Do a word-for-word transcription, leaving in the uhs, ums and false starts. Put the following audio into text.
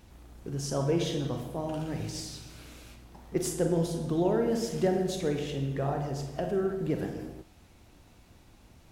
for the salvation of a fallen race. It's the most glorious demonstration God has ever given.